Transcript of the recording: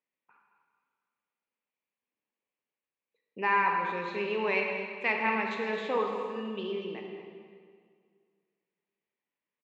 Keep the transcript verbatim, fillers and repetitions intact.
那不是，是因为在他们吃的寿司米里面，